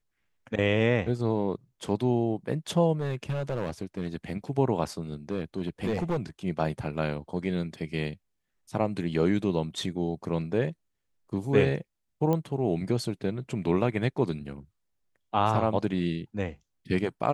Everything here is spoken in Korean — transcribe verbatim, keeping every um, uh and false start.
네. 그래서 저도 맨 처음에 캐나다로 왔을 때는 이제 밴쿠버로 갔었는데 또 이제 네. 밴쿠버 느낌이 많이 달라요. 거기는 되게 사람들이 여유도 넘치고 그런데 그 네. 후에 토론토로 옮겼을 때는 좀 놀라긴 했거든요. 아, 어, 사람들이 네. 되게 빠,